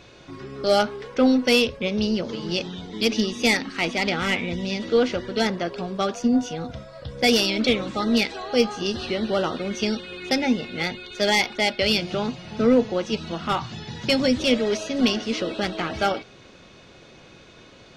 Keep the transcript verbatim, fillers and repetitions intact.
和中非人民友谊，也体现海峡两岸人民割舍不断的同胞亲情。在演员阵容方面，汇集全国老中青三代演员。此外，在表演中融入国际符号，并会借助新媒体手段打造